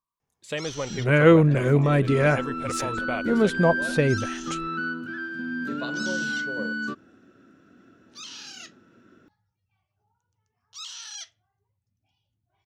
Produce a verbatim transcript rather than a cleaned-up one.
Same as when people No, no, my dear. Every pedophile is bad. You must not say that. If I'm going short...